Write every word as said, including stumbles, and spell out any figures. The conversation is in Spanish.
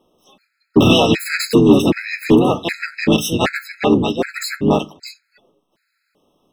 Realizó estudios de medicina en la Universidad Nacional Mayor de San Marcos.